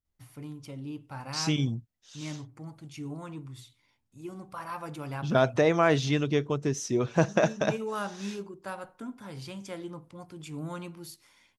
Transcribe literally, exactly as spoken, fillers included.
frente ali, parado, Sim, né, no ponto de ônibus, e eu não parava de olhar para já ele. até imagino o que aconteceu. E meu amigo, tava tanta gente ali no ponto de ônibus,